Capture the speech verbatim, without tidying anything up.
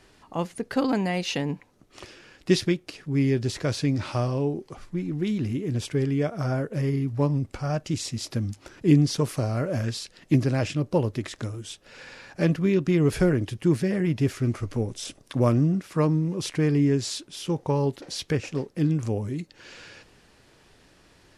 of the Kulin Nation. This week we are discussing how we really in Australia are a one-party system insofar as international politics goes. And we'll be referring to two very different reports. One from Australia's so-called special envoy,